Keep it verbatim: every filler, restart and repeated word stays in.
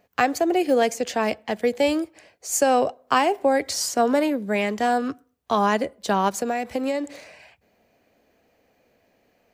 I'm somebody who likes to try everything, so I've worked so many random, odd jobs in my opinion.